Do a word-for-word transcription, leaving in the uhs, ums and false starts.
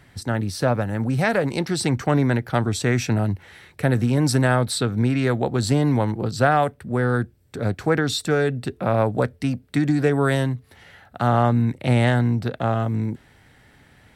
It's ninety-seven. And we had an interesting twenty-minute conversation on kind of the ins and outs of media, what was in, what was out, where uh, Twitter stood, uh, what deep doo-doo they were in. Um, and um,